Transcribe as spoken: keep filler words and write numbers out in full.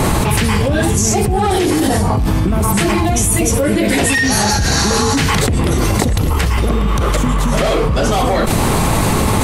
Bullets take one. Phoenix six birthday present. Oh, that's not working.